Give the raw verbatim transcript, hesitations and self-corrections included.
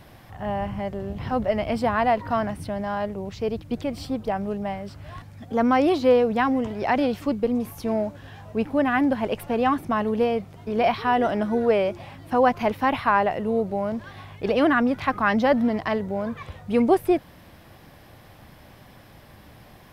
هالحب أنا أجي على الكان ناسيونال وشارك بكل شيء بيعملوه الماج. لما يجي ويعمل يقرر يفوت بالميسيون ويكون عنده هالاكسبيريانس مع الأولاد، يلاقي حاله إنه هو فوت هالفرحة على قلوبهم، يلاقيهم عم يضحكوا عن جد من قلبهم، بينبسط.